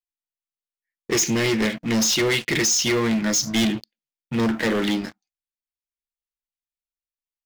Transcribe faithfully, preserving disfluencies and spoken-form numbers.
Snyder nació y creció en Asheville, North Carolina.